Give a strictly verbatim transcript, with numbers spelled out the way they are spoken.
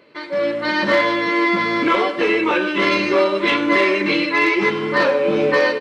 No te maldigo, bienvenido.